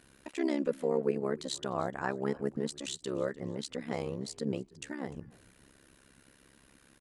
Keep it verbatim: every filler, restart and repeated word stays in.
Afternoon before we were to start, I went with Mister Stewart and Mister Haynes to meet the train.